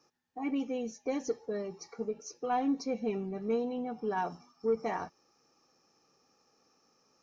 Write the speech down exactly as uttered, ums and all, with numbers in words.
Maybe these desert birds could explain to him the meaning of love without